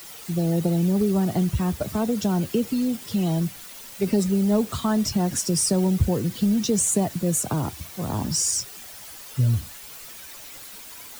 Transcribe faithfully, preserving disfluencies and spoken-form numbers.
there that I know we want to unpack. But Father John, if you can, because we know context is so important, can you just set this up for us? Yeah.